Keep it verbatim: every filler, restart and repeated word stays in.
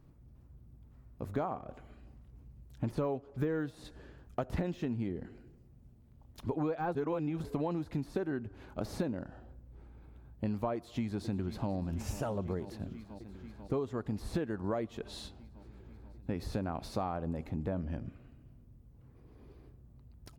of God. And so there's a tension here. But as the one who's considered a sinner invites Jesus into his home and celebrates him. Those who are considered righteous, they sin outside and they condemn him.